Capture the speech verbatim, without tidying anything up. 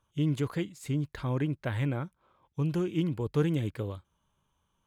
ᱤᱧ ᱡᱚᱠᱷᱮᱡ ᱥᱤᱧ ᱴᱷᱟᱶ ᱨᱮᱧ ᱛᱟᱦᱮᱱᱟ ᱩᱱᱫᱚ ᱤᱧ ᱵᱚᱛᱚᱨᱤᱧ ᱟᱹᱭᱠᱟᱹᱣᱟ ᱾